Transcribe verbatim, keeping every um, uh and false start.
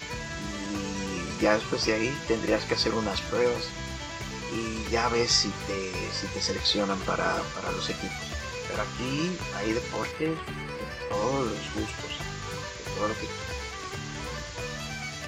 y ya después de ahí tendrías que hacer unas pruebas y ya ves si te, si te seleccionan para, para los equipos. Pero aquí hay deportes de todos los gustos, de todo lo que